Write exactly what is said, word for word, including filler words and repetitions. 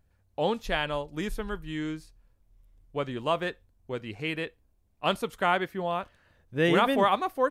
own channel. Leave some reviews, whether you love it, whether you hate it. Unsubscribe if you want. They We're even, not for, I'm not for